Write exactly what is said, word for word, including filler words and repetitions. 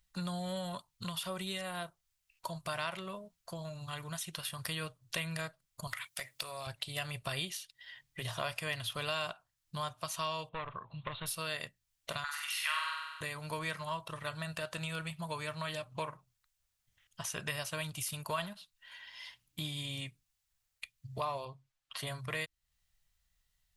No, no sabría compararlo con alguna situación que yo tenga con respecto aquí a mi país, pero ya sabes que Venezuela no ha pasado por un proceso de transición de un gobierno a otro, realmente ha tenido el mismo gobierno ya por hace, desde hace veinticinco años y wow, siempre